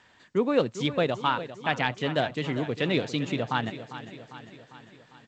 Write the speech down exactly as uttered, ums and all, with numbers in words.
如果有机会的话，大家真的就是如果真的有兴趣的话呢，